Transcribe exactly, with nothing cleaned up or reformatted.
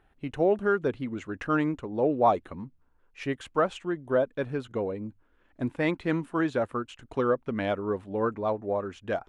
He told her that he was returning to Low Wycombe. She expressed regret at his going, and thanked him for his efforts to clear up the matter of Lord Loudwater's death.